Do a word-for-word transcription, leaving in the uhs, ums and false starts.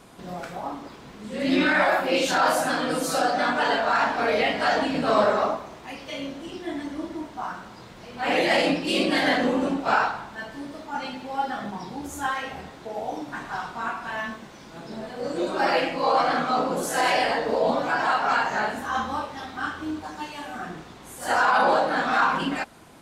Junior officials ng lungsod ng Calapan Oriental Mindoro ay taimtim na nanunumpa ay taimtim na nanunumpa natuto pa rin po ng mahusay at buong katapatan natuto pa rin po ng mahusay at buong katapatan sa abot ng aking kakayahan sa abot ng aking